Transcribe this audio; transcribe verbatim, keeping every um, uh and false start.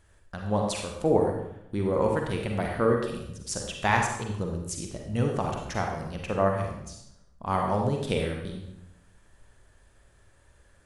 and once for four, we were overtaken by hurricanes of such vast inclemency that no thought of traveling entered our heads, our only care being